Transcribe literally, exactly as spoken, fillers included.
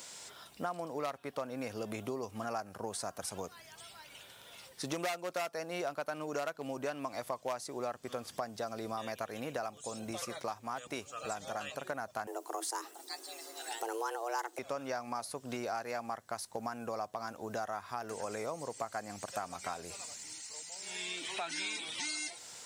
Namun ular piton ini lebih dulu menelan rusa tersebut. Sejumlah anggota T N I Angkatan Udara kemudian mengevakuasi ular piton sepanjang lima meter ini dalam kondisi telah mati lantaran terkena tanduk rusa. Penemuan ular piton yang masuk di area markas Komando Lapangan Udara Halu Oleo merupakan yang pertama kali. Pagi